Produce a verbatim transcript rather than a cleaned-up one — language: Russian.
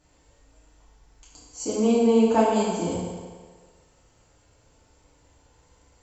семейные комедии